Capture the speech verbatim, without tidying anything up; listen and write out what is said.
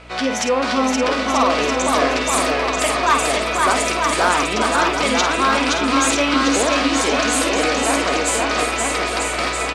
gives your home your quality service. The classic, rustic design, unfinished pine can be stained or painted.